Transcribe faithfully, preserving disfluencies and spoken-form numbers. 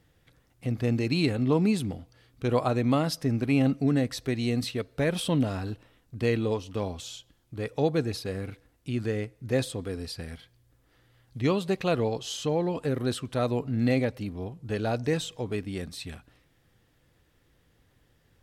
entenderían lo mismo, pero además tendrían una experiencia personal de los dos, de obedecer y de desobedecer. Dios declaró solo el resultado negativo de la desobediencia.